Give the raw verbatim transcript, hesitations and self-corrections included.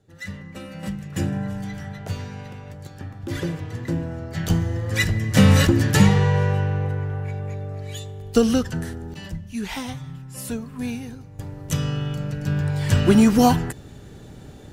The look you had surreal when you walk